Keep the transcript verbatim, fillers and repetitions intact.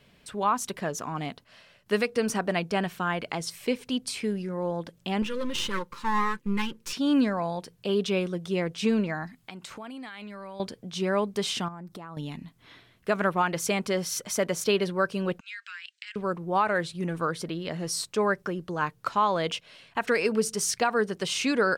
swastikas on it. The victims have been identified as fifty-two-year-old Angela Michelle Carr, nineteen-year-old A J Laguerre Junior, and twenty-nine-year-old Gerald Deshawn Gallion. Governor Ron DeSantis said the state is working with nearby Edward Waters University, a historically black college, after it was discovered that the shooter